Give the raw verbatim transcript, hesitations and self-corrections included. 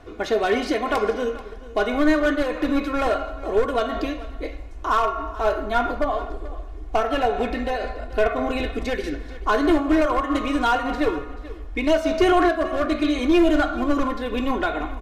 പക്ഷേ വഴി എങ്ങോട്ടാണ് വിടുന്നത്? പതിമൂന്ന് പോയിന്റ് എട്ട് മീറ്ററുള്ള റോഡ് വന്നിട്ട് ആ ഞാൻ ഇപ്പോൾ പറഞ്ഞല്ലോ വീട്ടിൻ്റെ കിടപ്പുമുറിയിൽ കുറ്റിയടിച്ചത്, അതിൻ്റെ മുമ്പിലുള്ള റോഡിൻ്റെ വീതി നാല് മീറ്ററേ ഉള്ളൂ. പിന്നെ സിറ്റി റോഡിലൊക്കെ ഫോർട്ടിക്കലി ഇനിയും ഒരു മുന്നൂറ് മീറ്റർ പിന്നും ഉണ്ടാക്കണം.